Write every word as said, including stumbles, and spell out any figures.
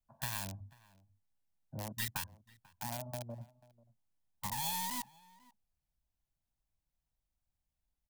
ทานรู้ได้ปะเออ